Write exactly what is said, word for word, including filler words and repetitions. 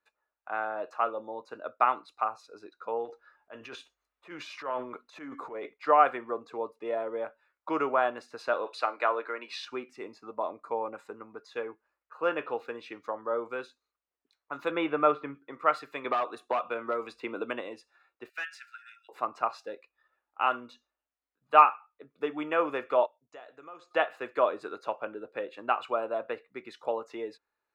uh, Tyler Morton, a bounce pass as it's called, and just too strong, too quick, driving run towards the area. Good awareness to set up Sam Gallagher, and he sweeps it into the bottom corner for number two. Clinical finishing from Rovers. And for me, the most im- impressive thing about this Blackburn Rovers team at the minute is defensively they look fantastic. And that they, we know they've got de- the most depth they've got is at the top end of the pitch, and that's where their big, biggest quality is.